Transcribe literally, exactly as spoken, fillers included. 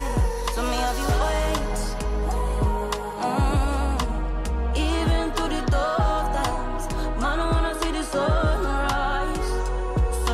So me have you wait, mm. Even through the dark times, man, I wanna see the sunrise. So